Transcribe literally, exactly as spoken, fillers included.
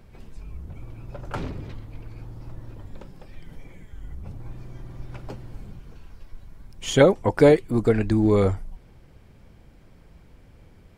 So, okay, we're gonna do uh,